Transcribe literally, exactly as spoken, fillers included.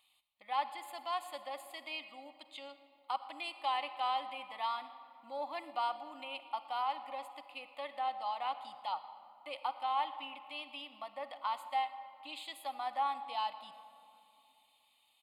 राज्य सभा सदस्य के रूप च अपने कार्यकाल के दौरान मोहन बाबू ने अकाल ग्रस्त खेतर का दौरा किया ते अकाल पीड़ितें की मदद आस्तै किश समाधान तैयार किए।